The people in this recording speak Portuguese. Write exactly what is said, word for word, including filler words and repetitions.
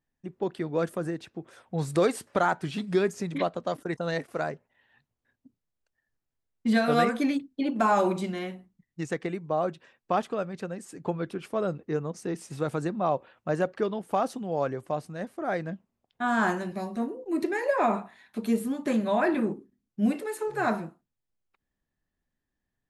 E pouquinho, eu gosto de fazer, tipo, uns dois pratos gigantes assim, de batata frita na airfry. Já Eu logo nem aquele, aquele balde, né? disse aquele balde. Particularmente, eu nem sei, como eu tô te falando, eu não sei se isso vai fazer mal. Mas é porque eu não faço no óleo, eu faço na airfry, né? Ah, então, então muito melhor. Porque se não tem óleo, muito mais saudável.